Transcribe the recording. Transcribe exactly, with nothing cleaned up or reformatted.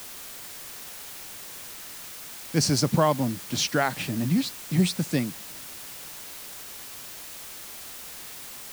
This is a problem, distraction. And here's, here's the thing.